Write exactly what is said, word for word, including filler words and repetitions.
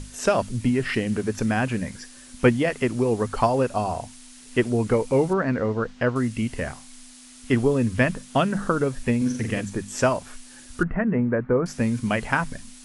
self be ashamed of its imaginings, but yet it will recall it all. It will go over and over every detail. It will invent unheard of things against itself, pretending that those things might happen.